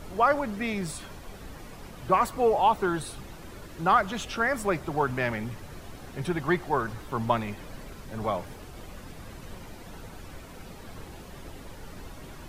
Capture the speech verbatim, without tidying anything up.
Why would these gospel authors not just translate the word mammon into the Greek word for money and wealth?